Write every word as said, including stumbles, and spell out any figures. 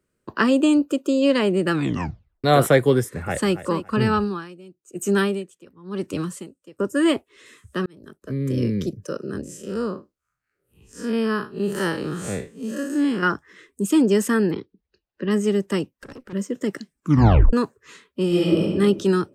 アイデンティティ由来でダメな。ああ、最高ですね。はい。最高。はい、これはもうアイデンティティ、うちのアイデンティティを守れていませんっていうことで、ダメになったっていうキットなんですよ。それが、はい、にせんじゅうさんねん、ブラジル大会、ブラジル大会の、えー、ナイキの